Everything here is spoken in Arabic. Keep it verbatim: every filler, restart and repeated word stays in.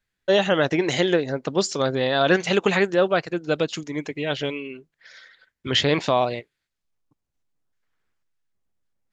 ايه احنا محتاجين نحل يعني. انت بص بقى، يعني لازم تحل كل الحاجات دي الاول، بعد كده تبدا بقى تشوف دنيتك ايه، عشان مش هينفع يعني.